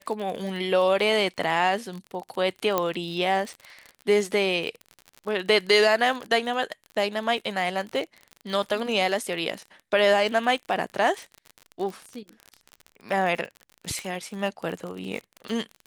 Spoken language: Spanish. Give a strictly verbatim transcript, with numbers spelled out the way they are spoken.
como un lore detrás, un poco de teorías, desde, bueno, de, de Dynam- Dynamite, Dynamite en adelante, no tengo ni idea de las teorías, pero de Dynamite para atrás, uff, Sí. a ver, sí, a ver si me acuerdo bien. Mm,